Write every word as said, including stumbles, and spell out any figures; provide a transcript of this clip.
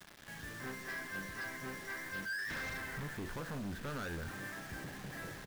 Ok, soixante-douze, pas mal.